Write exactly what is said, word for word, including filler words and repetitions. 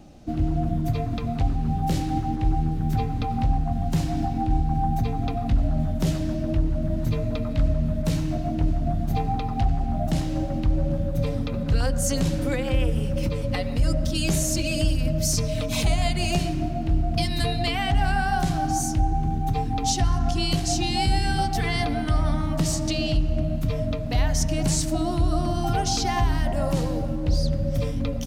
To break and milky seeps, heading in the meadows, chalky children on the steep, baskets full of shadows.